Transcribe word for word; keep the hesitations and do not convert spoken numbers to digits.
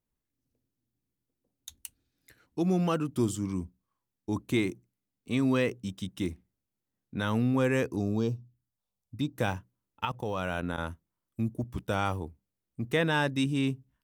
Ụmụ mmadụ tozuru oke inwe ikike na nnwere onwe dịka a kọwara na nkwupụta ahụ, nke na-adịghị